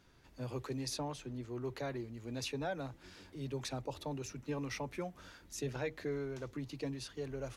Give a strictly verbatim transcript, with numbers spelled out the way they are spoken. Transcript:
reconnaissance au niveau local et au niveau national. Et donc c'est important de soutenir nos champions. C'est vrai que la politique industrielle de la